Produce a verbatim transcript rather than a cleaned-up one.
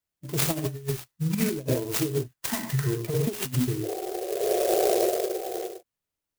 emphasizes new levels of tactical proficiency.